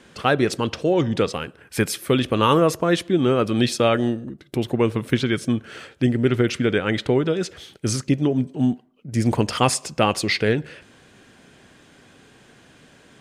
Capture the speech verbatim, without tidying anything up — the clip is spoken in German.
Treibe jetzt mal ein Torhüter sein. Ist jetzt völlig Banane das Beispiel, ne? Also nicht sagen, TuS Koblenz verpflichtet jetzt einen linken Mittelfeldspieler, der eigentlich Torhüter ist. Es geht nur um, um diesen Kontrast darzustellen.